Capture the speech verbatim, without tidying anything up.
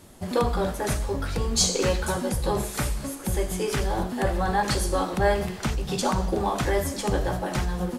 Հետո կարծես փոքրինչ երկարվեստով սկսեցի հրվանալ չզբաղվել, մի քիչ անկում ապրեց, ինչով է դա պայմանավորվում։